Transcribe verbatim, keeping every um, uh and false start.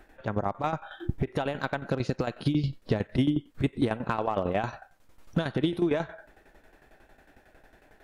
jam berapa, feed kalian akan ke reset lagi jadi feed yang awal ya. Nah, jadi itu ya.